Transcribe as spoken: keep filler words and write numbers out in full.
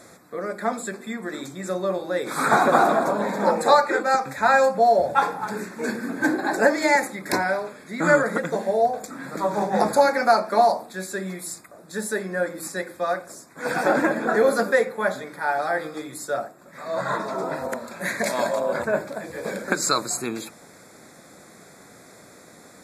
But when it comes to puberty, he's a little late. I'm talking about Kyle Ball. Let me ask you, Kyle, do you ever hit the hole? I'm talking about golf, just so you just so you know, you sick fucks. It was a fake question, Kyle. I already knew you sucked. Self-esteem.